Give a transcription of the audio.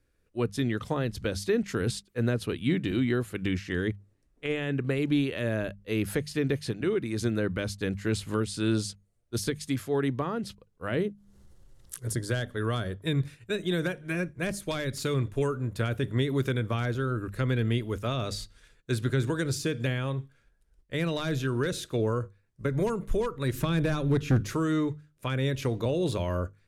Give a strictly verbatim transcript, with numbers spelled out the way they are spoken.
what's in your client's best interest, and that's what you do. You're a fiduciary. And maybe a, a fixed index annuity is in their best interest versus the sixty forty bond split, right? That's exactly right. And, you know, that, that that's why it's so important to, I think, meet with an advisor or come in and meet with us, is because we're going to sit down, analyze your risk score, but more importantly, find out what your true financial goals are.